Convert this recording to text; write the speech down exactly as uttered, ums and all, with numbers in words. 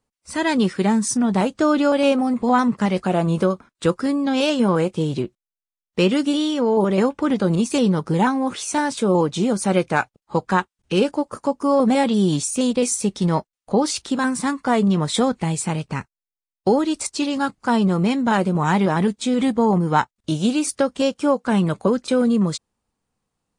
さらにフランスの大統領レーモン・ポアンカレからにど、叙勲の栄誉を得ている。ベルギー王レオポルドにせいのグランオフィサー賞を授与されたほか、英国国王メアリー一世列席の公式晩餐会にも招待された。王立地理学会のメンバーでもあるアルチュール・ボームは、イギリス時計協会の校長にも